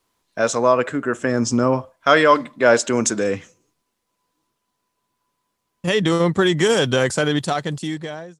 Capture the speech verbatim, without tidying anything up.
as a lot of Cougar fans know. How y'all guys doing today? Hey, doing pretty good. Uh, excited to be talking to you guys.